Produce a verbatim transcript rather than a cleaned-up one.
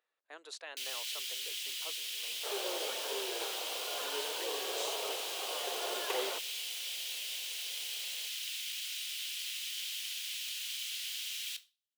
I understand now something that's been puzzling me.